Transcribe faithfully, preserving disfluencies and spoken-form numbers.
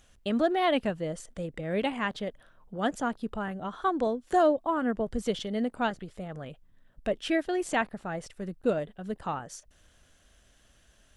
Emblematic of this, they buried a hatchet, once occupying a humble, though honorable position in the Crosby family, but cheerfully sacrificed for the good of the cause.